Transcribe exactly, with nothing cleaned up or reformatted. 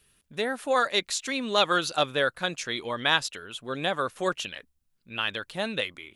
Therefore, extreme lovers of their country or masters were never fortunate. Neither can they be.